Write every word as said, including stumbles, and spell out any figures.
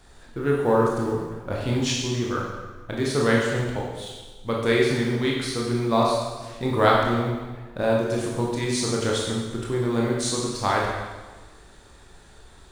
The recorder through a hinged lever, and this arrangement holds, but days and even weeks have been lost in grappling uh, the difficulties of adjustment between the limits of the tide